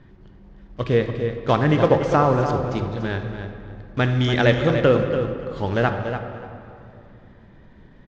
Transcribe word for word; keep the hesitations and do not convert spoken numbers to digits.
โอเคก่อนหน้านี้ก็บอกเศร้าแล้วสมจริงใช่ไหมมันมีอะไรเพิ่มเติมของระดับ